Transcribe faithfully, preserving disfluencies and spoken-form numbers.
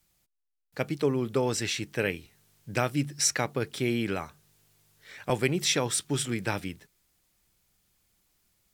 Capitolul douăzeci și trei. David scapă Cheila. Au venit și au spus lui David: